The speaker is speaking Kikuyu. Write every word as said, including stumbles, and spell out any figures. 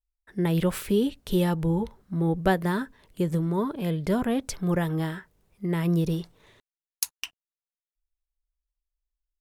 Nairobi, Kiambu, Mombasa, Githumo, Eldoret, Murang'a na Nyeri.